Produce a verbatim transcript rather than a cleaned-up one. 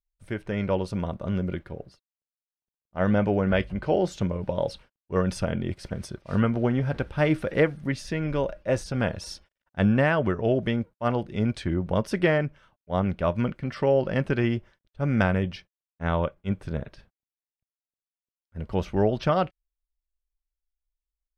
fifteen dollars a month, unlimited calls. I remember when making calls to mobiles were insanely expensive. I remember when you had to pay for every single S M S. And now we're all being funneled into, once again, one government-controlled entity to manage our internet. And of course, we're all charged.